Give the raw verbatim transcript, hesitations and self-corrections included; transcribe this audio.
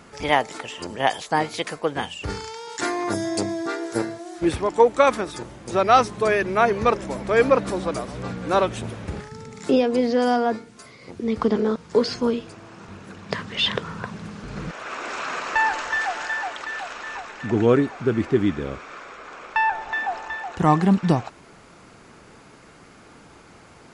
Radikaš, stavit će kako znaš. Mi smo kao u kafesu. Za nas to je najmrtvo. To je mrtvo za nas, naročito. I ja bih željela neko da me usvoji. Da bih željela. Govori da bih te video. Program Dok.